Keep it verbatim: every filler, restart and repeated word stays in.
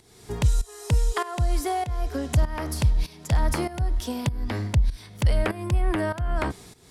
I wish that I could touch, touch you again, feeling in love.